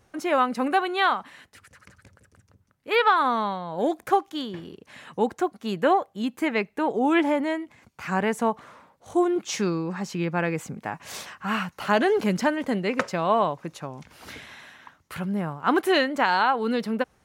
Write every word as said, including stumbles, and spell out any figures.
번치의 왕 정답은요. 일 번 옥토끼. 옥토끼도 이태백도 올해는 달에서 혼추 하시길 바라겠습니다. 아, 달은 괜찮을 텐데 그쵸? 그쵸? 부럽네요. 아무튼 자 오늘 정답